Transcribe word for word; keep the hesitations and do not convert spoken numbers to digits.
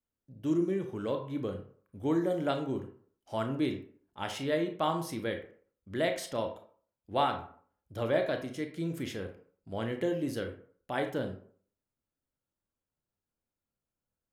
दुर्मिळ hoolock gibbon, golden langur, hornbill, आशियाई palm civet, black stork, वाग, धव्या कातीचें किंगफिशर, मॉनिटर लिझर्ड, पायथन,